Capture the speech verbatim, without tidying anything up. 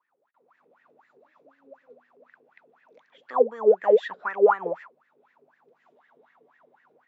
Что было дальше, Харламов?